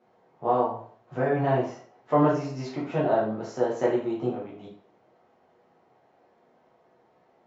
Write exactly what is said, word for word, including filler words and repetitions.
Wow, very nice. From this description, I'm sa- salivating already.